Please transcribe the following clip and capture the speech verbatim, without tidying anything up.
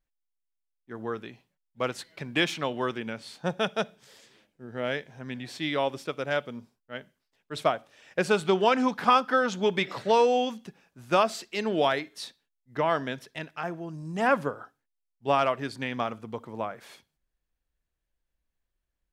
You're worthy. But it's conditional worthiness. Right? I mean, you see all the stuff that happened, right? Verse five. It says, the one who conquers will be clothed thus in white garments, and I will never blot out his name out of the book of life.